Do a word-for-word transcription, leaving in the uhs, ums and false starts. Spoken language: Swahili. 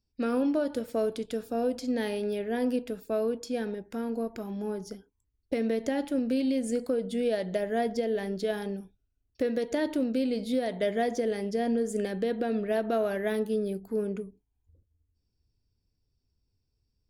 Maumbo tofauti tofauti na yenye rangi tofauti yamepangwa pamoja. Pembe tatu mbili ziko juu ya daraja la njano. Pembe tatu mbili juu ya daraja la njano zinabeba mraba wa rangi nyekundu.